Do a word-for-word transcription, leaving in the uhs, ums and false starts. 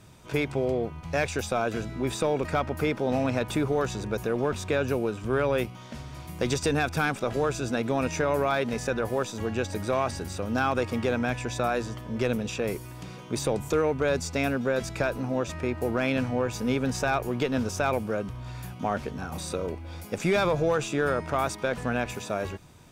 People, exercisers, we've sold a couple people and only had two horses, but their work schedule was really, they just didn't have time for the horses, and they go on a trail ride and they said their horses were just exhausted. So now they can get them exercised and get them in shape. We sold thoroughbreds, standardbreds, cutting horse people, reining horse, and even saddle, we're getting into the saddlebred market now. So if you have a horse, you're a prospect for an exerciser.